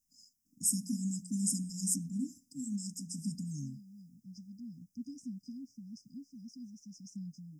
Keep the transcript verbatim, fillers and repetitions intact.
Você quer uma coisa mais bruta ou mais individual? Individual. Porque assim, o que eu faço, eu faço exercício assim de